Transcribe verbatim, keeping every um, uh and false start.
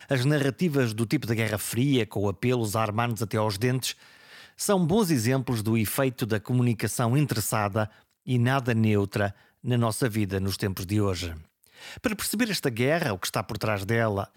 As narrativas do tipo da Guerra Fria, com apelos a armar-nos até aos dentes, são bons exemplos do efeito da comunicação interessada e nada neutra na nossa vida nos tempos de hoje. Para perceber esta guerra, o que está por trás dela